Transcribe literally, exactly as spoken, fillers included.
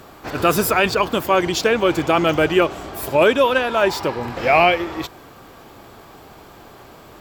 Das ist eigentlich auch eine Frage, die ich stellen wollte, Damian, bei dir. Freude oder Erleichterung? Ja, ich